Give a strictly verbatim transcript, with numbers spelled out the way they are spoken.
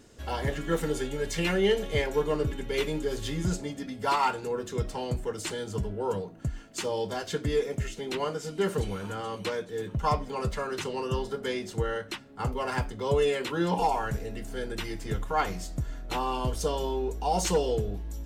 Uh, Andrew Griffin is a Unitarian, and we're going to be debating, does Jesus need to be God in order to atone for the sins of the world? So that should be an interesting one. It's a different one, um, but it's probably going to turn into one of those debates where I'm going to have to go in real hard and defend the deity of Christ. Um, so also